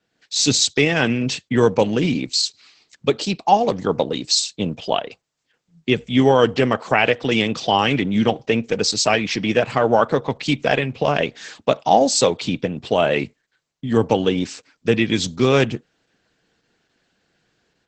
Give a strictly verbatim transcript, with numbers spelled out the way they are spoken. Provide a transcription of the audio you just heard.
suspend your beliefs, but keep all of your beliefs in play. If you are democratically inclined and you don't think that a society should be that hierarchical, keep that in play, but also keep in play your belief that it is good